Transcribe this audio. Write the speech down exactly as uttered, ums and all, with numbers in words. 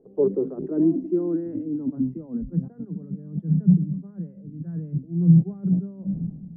rapporto tra tradizione e innovazione. Quest'anno quello che abbiamo cercato di fare è di dare uno sguardo